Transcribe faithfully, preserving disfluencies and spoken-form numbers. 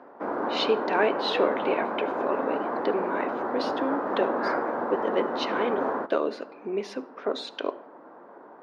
She died shortly after following the mifepristone dose with a vaginal dose of misoprostol.